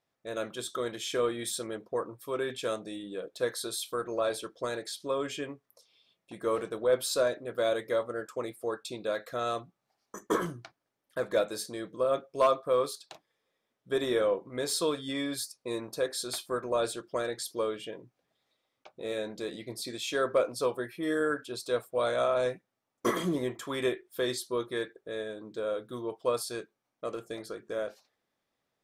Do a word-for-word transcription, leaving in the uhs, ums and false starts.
and I'm just going to show you some important footage on the uh, Texas fertilizer plant explosion. If you go to the website Nevada Governor twenty fourteen dot com, I've got this new blog, blog post, video, missile used in Texas fertilizer plant explosion. And uh, you can see the share buttons over here, just F Y I. You can tweet it, Facebook it, and uh, Google Plus it, other things like that.